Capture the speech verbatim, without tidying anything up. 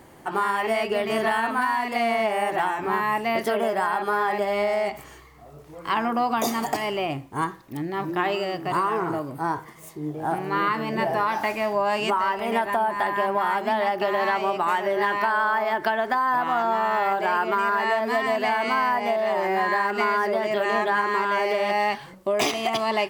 రామాలే గడి రామాలే రామాలే చూడు రామాలే ಆಡೋಗ ಅಣ್ಣಪ್ಪಲೆ ನನ್ನ ಕಾಯಿ ಕರಿಯೋಗು ಮಾವಿನ ತೋಟಕ್ಕೆ ಹೋಗಿ ಮಾವಿನ ತೋಟಕ್ಕೆ ಹೋಗಲ ಗೆಳೆ ರಾಮ ಮಾವಿನ ಕಾಯ ಕಡದಾವ ರಾಮಾಲೆ ಗೆಳೆ ರಾಮಾಲೆ ರಾಮಾಲೆ ಜೋಡಿ ರಾಮಾಲೆ ಒಳ್ಳೆಯ ಹೊಲಕ್ಕೆ